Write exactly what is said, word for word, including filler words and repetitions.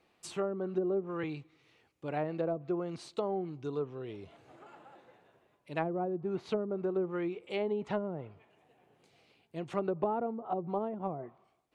sermon delivery, but I ended up doing stone delivery. And I'd rather do sermon delivery anytime. And from the bottom of my heart,